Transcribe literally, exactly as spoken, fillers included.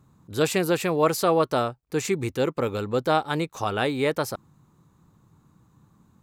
जशें जशें वर्सा वता तशी भितर प्रगल्भता आनी खोलाय येत आसा.